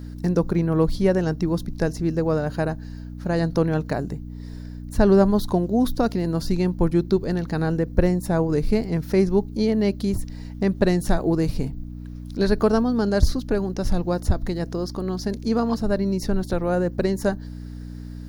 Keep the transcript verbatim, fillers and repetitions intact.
endocrinología del antiguo Hospital Civil de Guadalajara, Fray Antonio Alcalde. Saludamos con gusto a quienes nos siguen por YouTube en el canal de Prensa U D G, en Facebook y en X en Prensa U D G. Les recordamos mandar sus preguntas al WhatsApp que ya todos conocen y vamos a dar inicio a nuestra rueda de prensa